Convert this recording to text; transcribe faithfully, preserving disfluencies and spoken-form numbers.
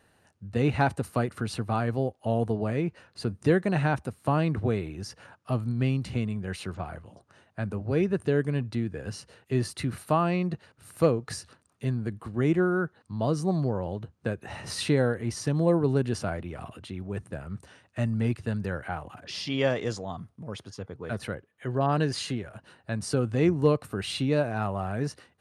They have to fight for survival all the way. So they're going to have to find ways of maintaining their survival. And the way that they're going to do this is to find folks in the greater Muslim world that share a similar religious ideology with them and make them their allies. Shia Islam, more specifically. That's right. Iran is Shia. And so they look for Shia allies